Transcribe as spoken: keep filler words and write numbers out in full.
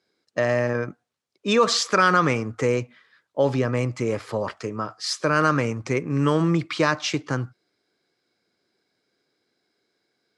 Eh, io stranamente, ovviamente è forte, ma stranamente non mi piace tanto